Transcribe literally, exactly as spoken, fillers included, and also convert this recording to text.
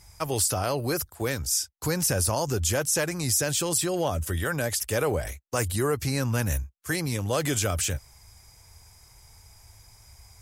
Travel style with Quince. Quince has all the jet-setting essentials you'll want for your next getaway, like European linen, premium luggage option.